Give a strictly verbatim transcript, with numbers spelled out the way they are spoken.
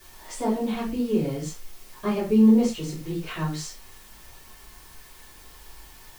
Seven happy years I have been the mistress of Bleak House.